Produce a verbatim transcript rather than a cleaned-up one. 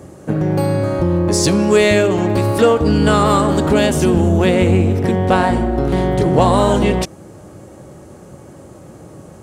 Soon we'll be floating on the crest of a wave. Goodbye to all your